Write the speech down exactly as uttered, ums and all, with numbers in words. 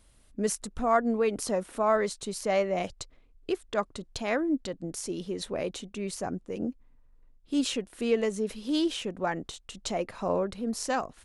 Mister Pardon went so far as to say that, if Doctor Tarrant didn't see his way to do something, he should feel as if he should want to take hold himself.